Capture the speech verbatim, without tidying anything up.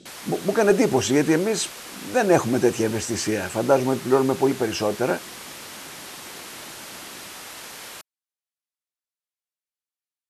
Μου έκανε εντύπωση, γιατί εμείς δεν έχουμε τέτοια ευαισθησία. Φαντάζομαι ότι πληρώνουμε πολύ περισσότερα.